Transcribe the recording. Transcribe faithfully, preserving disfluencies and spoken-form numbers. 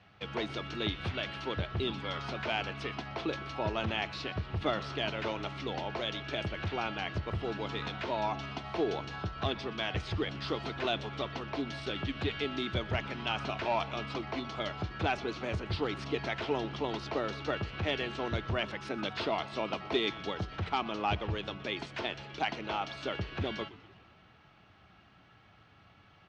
Razor blade flex for the inverse of attitude. Clip fall in action. First scattered on the floor, already past the climax before we're hitting bar four. Undramatic script, trophic level, the producer. You didn't even recognize the art until you heard plasma's passing traits. Get that clone, clone, spur, spurt. Headings on the graphics and the charts are the big words. Common logarithm base ten, packing absurd number.